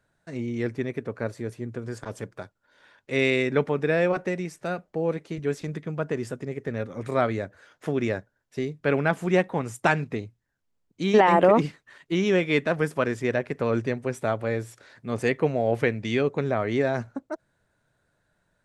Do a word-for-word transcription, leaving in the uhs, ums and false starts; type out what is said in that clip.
y él tiene que tocar sí o sí, entonces acepta. Eh, lo pondría de baterista porque yo siento que un baterista tiene que tener rabia, furia, ¿sí? Pero una furia constante. Y, en, Claro. y, y Vegeta pues pareciera que todo el tiempo está pues, no sé, como ofendido con la vida.